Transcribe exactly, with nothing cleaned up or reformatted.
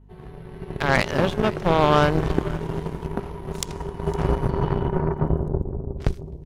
Alright, there's my pawn.